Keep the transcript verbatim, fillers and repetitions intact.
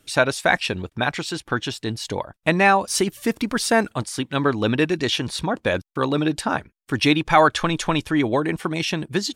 satisfaction with mattresses purchased in-store. And now, save fifty percent on Sleep Number limited edition smart beds for a limited time. For J D Power twenty twenty-three award information, visit